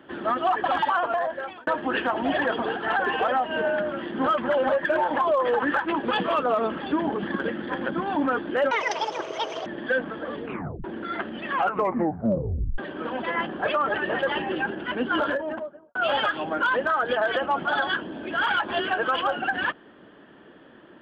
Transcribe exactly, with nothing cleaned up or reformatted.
Non, c'est pas ça, faut le faire mourir. Voilà. Non, bon, mais tourne, là. Tourne, tourne. Attends, faut. Attends, mais si, mais non, elle est en train. Elle est en train.